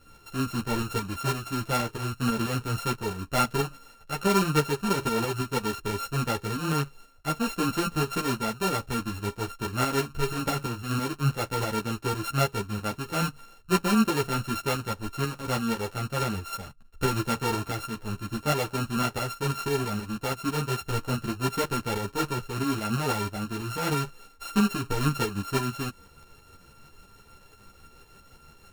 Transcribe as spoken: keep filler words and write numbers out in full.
Principaliței bisericii s-a trăit în Orient în secolul patru, a cărui învățătură teologică despre Sfânta Treime a fost în centrul celei de-a doua predici de posturnare prezentate vineri în Capela Redemptorismată din Vatican de Părintele Franciscan Capucin Raniero Cantalamessa. Predicatorul Casei Pontificale a continuat astfel seria meditațiilor despre contribuția pe care o pot oferi la noua evangelizare Sfinții Părinți ai Bisericii